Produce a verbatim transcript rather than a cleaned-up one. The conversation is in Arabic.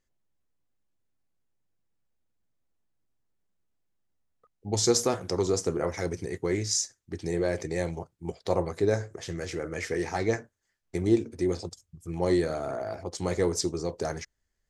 بص يا اسطى، انت الرز يا اسطى بالاول حاجه بتنقيه كويس، بتنقيه بقى تنقيه م- محترمه كده عشان ما يبقاش ما يبقاش في اي حاجه. جميل. وتيجي بقى تحط في الميه، تحط في الميه كده وتسيبه بالظبط يعني